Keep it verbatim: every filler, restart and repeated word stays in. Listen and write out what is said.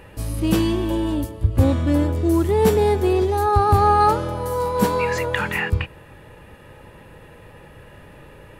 music dot help